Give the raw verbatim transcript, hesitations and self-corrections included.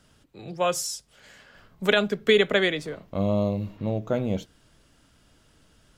у вас варианты перепроверить ее? А, ну, конечно.